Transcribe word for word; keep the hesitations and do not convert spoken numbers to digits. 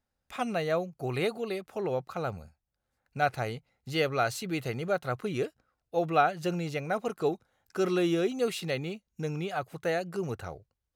फान्नायाव गले-गले फल'-आप खालामो, नाथाय जेब्ला सिबिथायनि बाथ्रा फैयो, अब्ला जोंनि जेंनाफोरखौ गोरलैयै नेवसिनायनि नोंनि आखुथाया गोमोथाव!